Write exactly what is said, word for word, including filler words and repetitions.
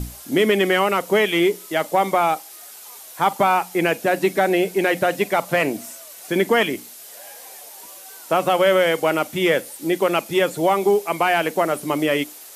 Mimi nimeona kweli ya kwamba hapa inahitajika ni inahitajika fence. Si ni kweli? Sasa wewe bwana P S, niko na P S wangu ambaye alikuwa anasimamia hiki.